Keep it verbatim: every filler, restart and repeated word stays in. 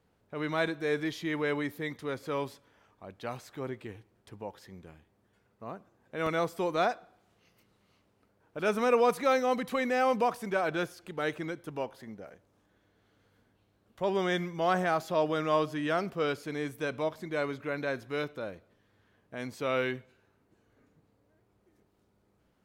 Have we made it there this year where we think to ourselves, I just got to get to Boxing Day, right? Anyone else thought that? It doesn't matter what's going on between now and Boxing Day, I'm just making it to Boxing Day. Problem in my household when I was a young person is that Boxing Day was Granddad's birthday. And so